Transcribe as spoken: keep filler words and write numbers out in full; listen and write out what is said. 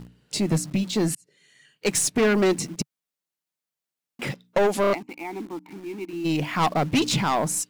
to this Beaches experiment over at the Annenberg Community Ho- uh, Beach House